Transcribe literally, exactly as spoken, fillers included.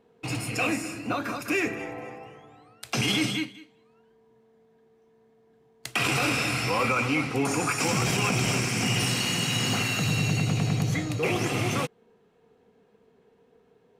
左中確定。右右。我が忍法特等の新道具